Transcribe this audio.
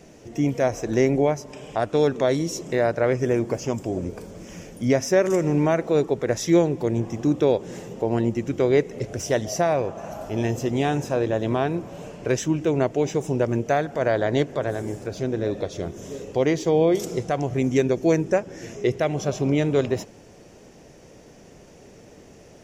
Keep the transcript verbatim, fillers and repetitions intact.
distintas lenguas a todo el país eh, a través de la educación pública. Y hacerlo en un marco de cooperación con instituto como el Instituto Goethe, especializado en la enseñanza del alemán, resulta un apoyo fundamental para la A N E P, para la Administración de la Educación. Por eso hoy estamos rindiendo cuenta, estamos asumiendo el desafío